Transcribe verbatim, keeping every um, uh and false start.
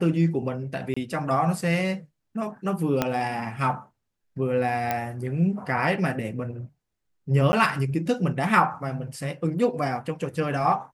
tư duy của mình, tại vì trong đó nó sẽ nó nó vừa là học, vừa là những cái mà để mình nhớ lại những kiến thức mình đã học và mình sẽ ứng dụng vào trong trò chơi đó.